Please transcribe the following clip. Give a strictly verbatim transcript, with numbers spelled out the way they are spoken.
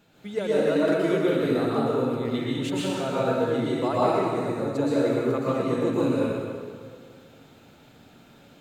ಉಯ್ಯಾಲೆಯ ಕಿವಿಗಳಲ್ಲಿ ನಾದವನ್ನು ಕೇಳಿ ಉಷಃಕಾಲದಲ್ಲಿ ಬಾಯಿಗೆ ಪೂಜಾರಿಗಳು ಕಬಡ್ಡಿಯನ್ನು ಬಂದರು.